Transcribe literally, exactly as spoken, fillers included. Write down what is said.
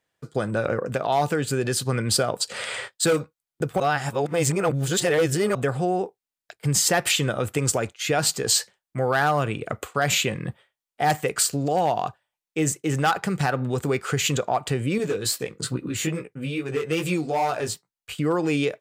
discipline, the, the authors of the discipline themselves. So the point I have amazing, you know, just you know, their whole conception of things like justice, morality, oppression, ethics, law is is not compatible with the way Christians ought to view those things. We, we shouldn't view, they, they view law as purely